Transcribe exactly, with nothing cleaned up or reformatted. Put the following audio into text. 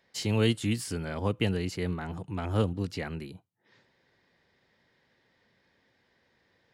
行为举止呢，会变得一些蛮蛮很不讲理。